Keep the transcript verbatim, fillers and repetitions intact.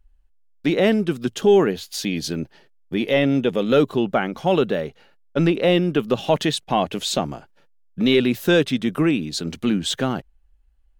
The end of the tourist season, the end of a local bank holiday, and the end of the hottest part of summer, nearly thirty degrees and blue sky.